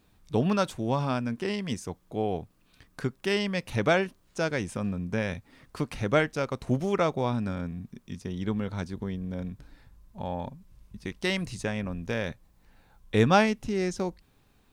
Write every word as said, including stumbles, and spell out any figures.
너무나 좋아하는 게임이 있었고 그 게임의 개발자가 있었는데 그 개발자가 도브라고 하는 이제 이름을 가지고 있는 어 이제 게임 디자이너인데 엠아이티에서